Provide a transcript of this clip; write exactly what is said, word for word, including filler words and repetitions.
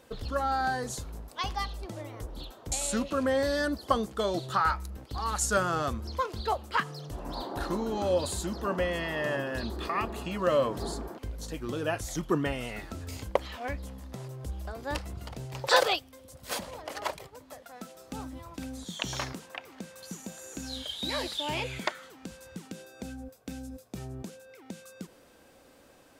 Surprise! I got Superman. Hey. Superman Funko Pop. Awesome. Funko Pop. Cool. Superman Pop Heroes. Let's take a look at that Superman. Power of the puppet. No, he's flying.